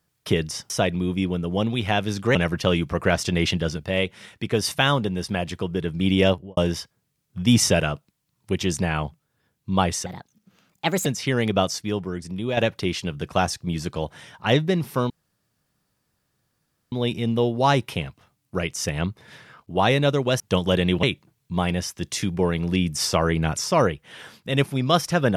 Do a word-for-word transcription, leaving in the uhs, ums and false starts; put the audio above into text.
Kids, side movie when the one we have is great. I'll never tell you procrastination doesn't pay, because found in this magical bit of media was the setup, which is now my setup. Ever since hearing about Spielberg's new adaptation of the classic musical, I've been firmly in the why camp, writes Sam. Why another West? Don't let anyone wait, minus the two boring leads, sorry, not sorry. And if we must have another